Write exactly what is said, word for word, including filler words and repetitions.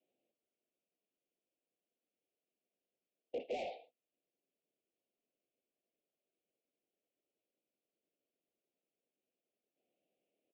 ¡Ostras!